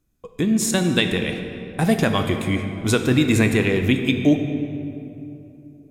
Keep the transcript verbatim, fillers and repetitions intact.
Une scène d'intérêt. Avec la banque Q, vous obtenez des intérêts élevés et au